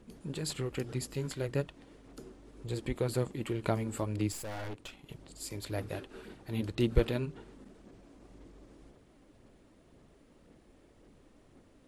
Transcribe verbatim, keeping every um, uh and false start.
Just rotate these things like that, just because of it will coming from this side, it seems like that. And hit the tick button.